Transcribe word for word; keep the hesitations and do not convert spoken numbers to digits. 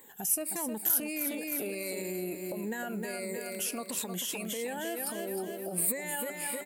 הספר מתחיל אומנם בשנות החמישים בערך, הוא עובר